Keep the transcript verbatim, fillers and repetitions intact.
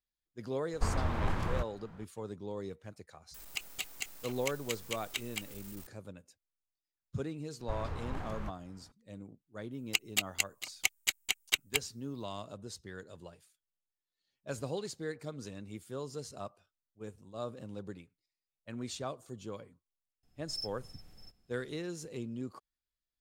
The glory of Son was veiled before the glory of Pentecost. The Lord was brought in a new covenant, putting his law in our minds and writing it in our hearts. This new law of the Spirit of life. As the Holy Spirit comes in, he fills us up with love and liberty, and we shout for joy. Henceforth, there is a new